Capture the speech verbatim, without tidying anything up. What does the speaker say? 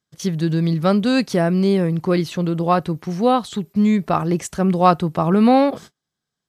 de deux mille vingt-deux qui a amené une coalition de droite au pouvoir, soutenue par l'extrême droite au Parlement.